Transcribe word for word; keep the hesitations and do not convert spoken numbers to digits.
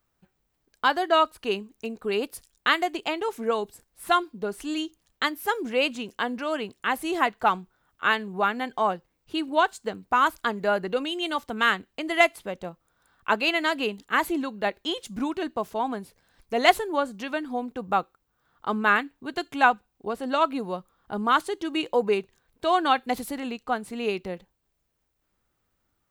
Other dogs came in crates, and at the end of ropes, some docilely and some raging and roaring as he had come, and one and all, he watched them pass under the dominion of the man in the red sweater. Again and again, as he looked at each brutal performance, the lesson was driven home to Buck. A man with a club was a lawgiver, a master to be obeyed, though not necessarily conciliated.